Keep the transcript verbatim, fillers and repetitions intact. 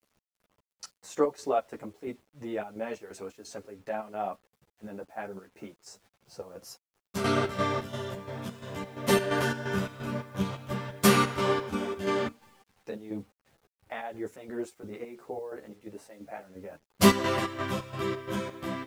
strokes left to complete the uh, measure, so it's just simply down, up, and then the pattern repeats. So it's then you add your fingers for the A chord, and you do the same pattern again.